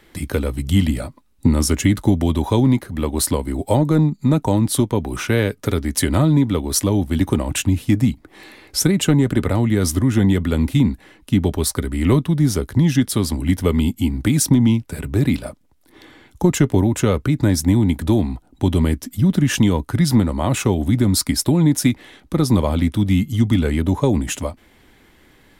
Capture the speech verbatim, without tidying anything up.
Tekala vigilija. Na začetku bo duhovnik blagoslovil ogenj, na koncu pa bo še tradicionalni blagoslov velikonočnih jedi. Srečanje pripravlja Združenje Blankin, ki bo poskrbelo tudi za knjižico z molitvami in pesmimi ter berila. Kot še poroča petnajstdnevnik Dom, bodo med jutrišnjo krizmeno mašo v Videmski stolnici praznovali tudi jubileje duhovništva.